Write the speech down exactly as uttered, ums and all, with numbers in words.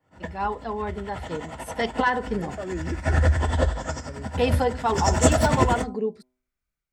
Legal é a ordem da Fênix. É claro que não. Eu falei isso? Quem foi que falou? Alguém falou lá no grupo.